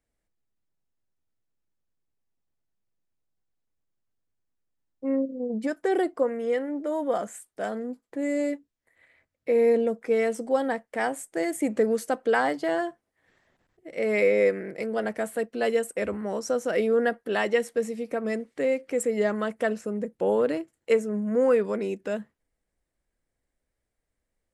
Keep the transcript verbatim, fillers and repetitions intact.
Mm, yo te recomiendo bastante eh, lo que es Guanacaste, si te gusta playa. Em, en Guanacaste hay playas hermosas. Hay una playa específicamente que se llama Calzón de Pobre. Es muy bonita.